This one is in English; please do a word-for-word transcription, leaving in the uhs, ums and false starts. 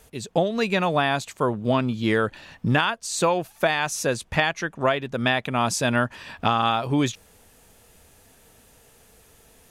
is only going to last for one year. Not so fast, says Patrick Wright at the Mackinac Center, uh, who is